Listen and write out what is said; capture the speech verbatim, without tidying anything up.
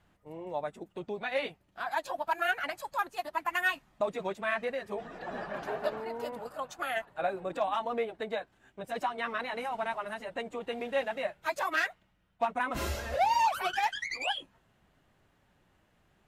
ngồi bài chụp tôi tôi mày ở chụp của pan mang anh đang chụp toàn chia được pan pan ngay tôi chưa ngồi chma tiếp đấy chụp chụp từng tiếp chụp không chma ở đây mới cho ông mới mình tinh chuyện mình sẽ chọn nhám má này đi không còn đây còn là sẽ tinh chui tinh minh tên đó đi hay cho má còn pram à